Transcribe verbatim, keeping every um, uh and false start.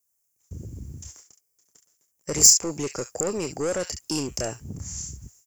республика коми город инта